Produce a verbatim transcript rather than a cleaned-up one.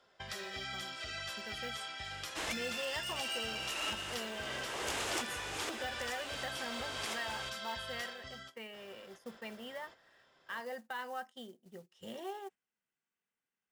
Entonces, me llega como que eh, su cartera de habilitación va, va a ser este, suspendida, haga el pago aquí. Y yo, ¿qué?